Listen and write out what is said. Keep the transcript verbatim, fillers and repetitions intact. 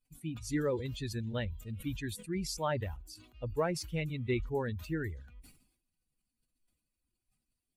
feet zero inches in length and features three slide-outs, a Bryce Canyon Decor interior.